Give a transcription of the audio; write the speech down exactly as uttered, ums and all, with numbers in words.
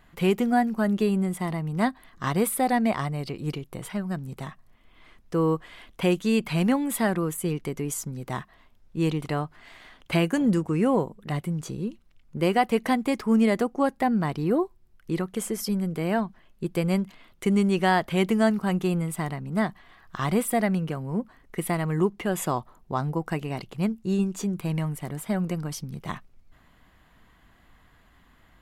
대등한 관계에 있는 사람이나 아랫사람의 아내를 이를 때 사용합니다. 또 댁이 대명사로 쓰일 때도 있습니다. 예를 들어 댁은 누구요? 라든지 내가 댁한테 돈이라도 꾸었단 말이요? 이렇게 쓸 수 있는데요. 이때는 듣는 이가 대등한 관계에 있는 사람이나 아랫사람인 경우 그 사람을 높여서 완곡하게 가리키는 이인칭 대명사로 사용된 것입니다.